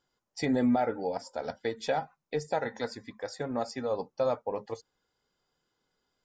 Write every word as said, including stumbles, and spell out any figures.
Sin embargo, hasta la fecha, esta reclasificación no ha sido adoptada por otros sistemas.